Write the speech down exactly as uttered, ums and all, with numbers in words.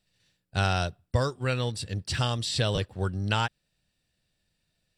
Uh, Burt Reynolds and Tom Selleck were not